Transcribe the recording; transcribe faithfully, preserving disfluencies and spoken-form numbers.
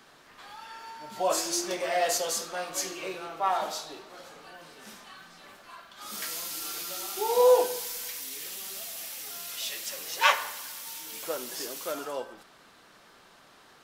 We bust this nigga ass on some nineteen eighty-five shit. Woo! Shit, take a shot. I'm cutting it, I'm cutting it off.